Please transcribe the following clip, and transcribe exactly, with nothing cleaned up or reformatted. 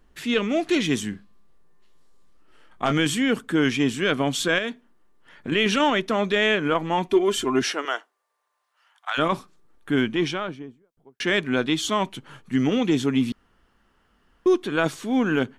firent monter Jésus. À mesure que Jésus avançait, les gens étendaient leurs manteaux sur le chemin. Alors que déjà Jésus approchait de la descente du mont des Oliviers, toute la foule